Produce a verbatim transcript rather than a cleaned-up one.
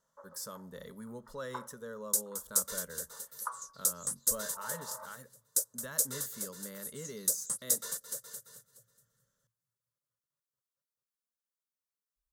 someday. We will play to their level, if not better. Um, but I just, I that midfield, man, it is, and